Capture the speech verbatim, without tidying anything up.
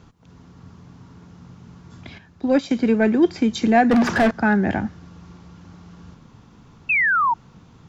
Площадь Революции, Челябинская камера.